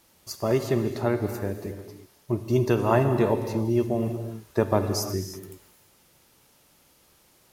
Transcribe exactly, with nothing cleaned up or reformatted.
aus weichem Metall gefertigt und diente rein der Optimierung der Ballistik.